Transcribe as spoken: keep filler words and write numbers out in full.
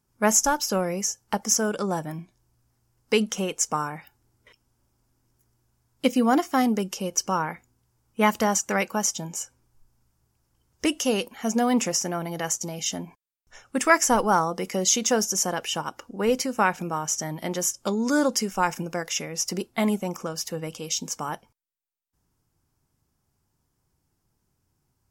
Rest Stop Stories, Episode eleven, Big Kate's Bar. If you want to find Big Kate's bar, you have to ask the right questions. Big Kate has no interest in owning a destination, which works out well because she chose to set up shop way too far from Boston and just a little too far from the Berkshires to be anything close to a vacation spot.